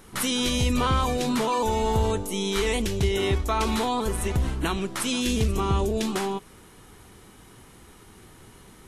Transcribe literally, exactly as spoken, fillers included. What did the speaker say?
Mtima umo tiende pamoja na mtima umo.